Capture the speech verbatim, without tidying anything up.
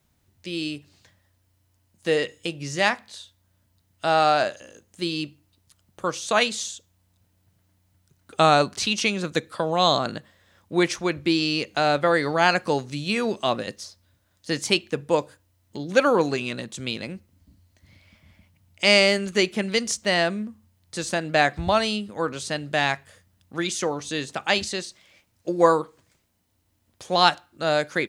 the the exact, uh, the precise uh, teachings of the Quran, which would be a very radical view of it, to take the book literally in its meaning. And they convinced them to send back money or to send back resources to ISIS or plot, uh, create